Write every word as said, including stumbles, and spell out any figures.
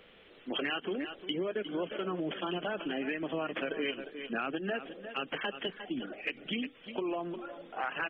ምክንያቱም ይወደቅ ወሰነው ውሳነታት ናይ ዘይ መስዋር ተርእዩ ናብነት አብተሐተስቲ ሕጊ ኩሎም